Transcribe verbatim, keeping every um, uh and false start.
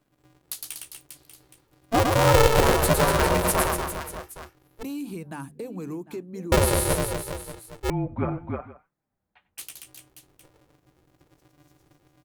n'ihi na e nwere oke mmiri ozuzo.